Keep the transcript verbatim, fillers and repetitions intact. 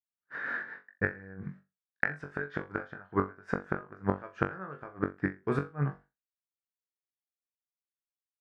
אין ספק שהעובדה שאנחנו בבית הספר וזה מרחב שונה מהמרחב הביתי עוזר לנו.